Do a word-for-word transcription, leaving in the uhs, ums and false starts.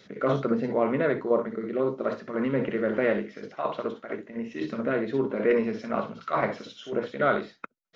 kasutame siinkohal minevikuvormi, kuigi loodetavasti pole nimekiri veel täielik, sest Haapsalust pärit tennisist on peagi suurte tennisesse naasmas kaheksas suures finaalis.